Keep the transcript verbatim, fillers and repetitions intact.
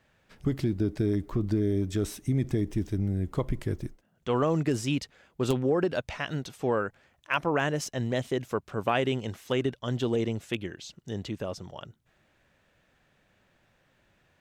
quickly that they could uh, just imitate it and uh, copycat it. Doron Gazit was awarded a patent for apparatus and method for providing inflated undulating figures in two thousand one.